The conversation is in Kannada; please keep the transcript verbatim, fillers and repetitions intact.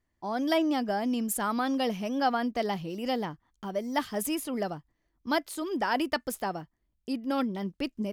ಆನ್ಲೈನ್ಯಾಗ ನಿಮ್ ಸಾಮಾನ್ಗಳ್ ಹೆಂಗ್ ಅವಾಂತೆಲ್ಲಾ ಹೇಳಿರಲಾ ಅವೆಲ್ಲಾ ಹಸಿ ಸುಳ್ಳವ ಮತ್ ಸುಮ್ ದಾರಿ ತಪ್ಪಸ್ತಾವ, ಇದ್ನೋಡ್ ನನ್ ಪಿತ್ ನೆತ್ತಿಗೇರತದ.